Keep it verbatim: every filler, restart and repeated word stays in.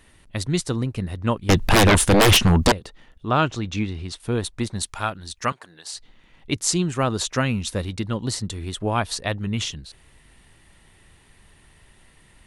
As Mister Lincoln had not yet paid off the national debt, largely due to his first business partner's drunkenness, it seems rather strange that he did not listen to his wife's admonitions.